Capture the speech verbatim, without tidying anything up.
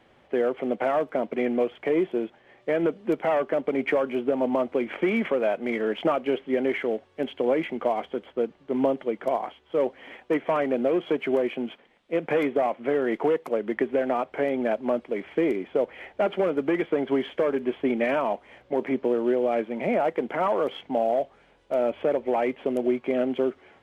there from the power company in most cases, and the, the power company charges them a monthly fee for that meter. It's not just the initial installation cost, it's the, the monthly cost. So they find in those situations it pays off very quickly because they're not paying that monthly fee. So that's one of the biggest things we've started to see now. More people are realizing, hey, I can power a small uh, set of lights on the weekends or,